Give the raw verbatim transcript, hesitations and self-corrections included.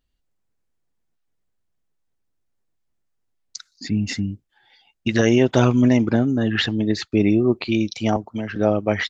Sim, sim. E daí eu tava me lembrando, né, justamente desse período que tinha algo que me ajudava bastante